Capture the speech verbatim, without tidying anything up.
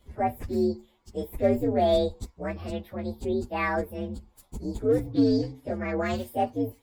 plus B. This goes away. one hundred twenty-three thousand equals B. So my y-intercept is